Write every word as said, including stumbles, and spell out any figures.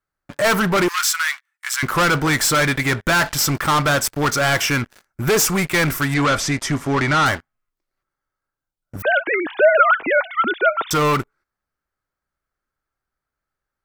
Everybody listening is incredibly excited to get back to some combat sports action this weekend for U F C two forty-nine. That episode